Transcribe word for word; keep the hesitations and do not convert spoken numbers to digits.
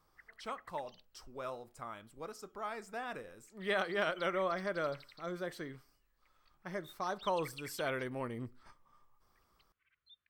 Chuck called twelve times. What a surprise that is. Yeah, yeah. No, no, I had a, I was actually, I had five calls this Saturday morning.